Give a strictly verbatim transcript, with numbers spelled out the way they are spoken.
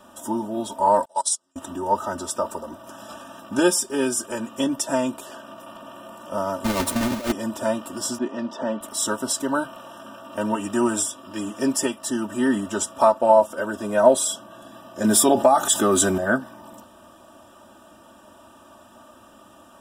Fluvels are awesome. You can do all kinds of stuff with them. This is an Intank, uh, you know, it's made by Intank. This is the Intank surface skimmer. And what you do is the intake tube here, you just pop off everything else. And this little box goes in there.